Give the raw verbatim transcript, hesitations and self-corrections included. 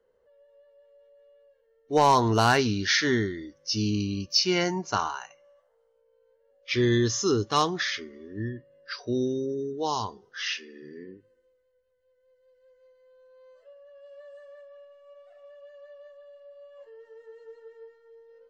往来已是几千载，只似当时初望时。